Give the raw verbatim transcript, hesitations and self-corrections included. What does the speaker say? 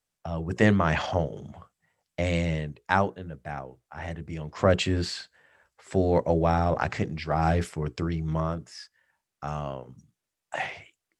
uh, within my home and out and about. I had to be on crutches for a while. I couldn't drive for three months. Um,